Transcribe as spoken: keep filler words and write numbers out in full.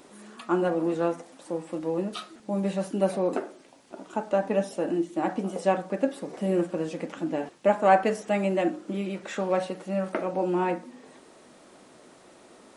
анда бір өзі жаздық, сол футбол ойнап. он беш жасында сол қатты операция, аппендис жарылып кетіп, сол тренировкада жүріп кеткенде. Бірақ та операциядан кейін екі жыл вообще тренировкаға болмайды.